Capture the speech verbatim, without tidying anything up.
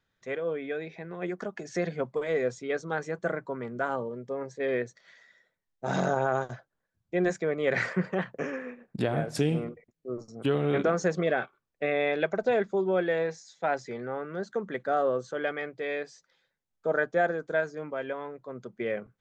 Pero y yo dije, no, yo creo que Sergio puede, así es más, ya te he recomendado, entonces, ah, tienes que venir. Ya, Ya, sí. sí. pues, Yo, Entonces, mira, eh, la parte del fútbol es fácil, ¿no? No es complicado, solamente es corretear detrás de un balón con tu pie.